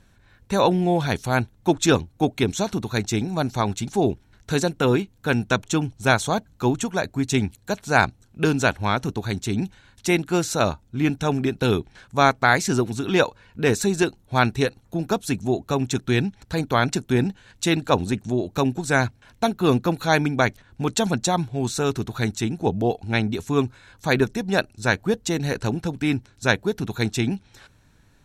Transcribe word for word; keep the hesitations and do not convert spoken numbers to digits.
Theo ông Ngô Hải Phan, Cục trưởng Cục Kiểm soát Thủ tục Hành chính Văn phòng Chính phủ, thời gian tới cần tập trung rà soát, cấu trúc lại quy trình, cắt giảm, đơn giản hóa thủ tục hành chính trên cơ sở liên thông điện tử và tái sử dụng dữ liệu để xây dựng, hoàn thiện, cung cấp dịch vụ công trực tuyến, thanh toán trực tuyến trên Cổng Dịch vụ Công Quốc gia, tăng cường công khai minh bạch, một trăm phần trăm hồ sơ thủ tục hành chính của bộ, ngành địa phương phải được tiếp nhận, giải quyết trên hệ thống thông tin giải quyết thủ tục hành chính.